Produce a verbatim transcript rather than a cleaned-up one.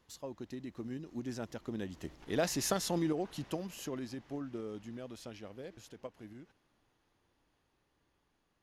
On sera aux côtés des communes ou des intercommunalités. Et là, c'est cinq cent mille euros qui tombent sur les épaules de, du maire de Saint-Gervais. Ce n'était pas prévu.